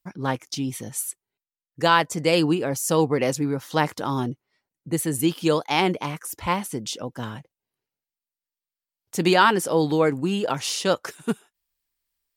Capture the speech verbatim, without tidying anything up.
like Jesus. God, today we are sobered as we reflect on this Ezekiel and Acts passage, oh God. To be honest, oh Lord, we are shook.